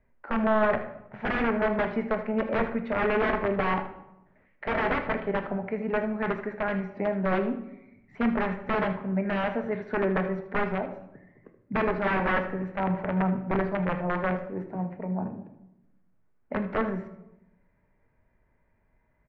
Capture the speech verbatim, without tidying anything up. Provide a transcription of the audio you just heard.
como frases más machistas que he escuchado a lo largo de la carrera, porque era como que si las mujeres que estaban estudiando ahí siempre estuvieran condenadas a ser solo las esposas de los abogados que se estaban formando, de los hombres abogados que se estaban formando. Entonces,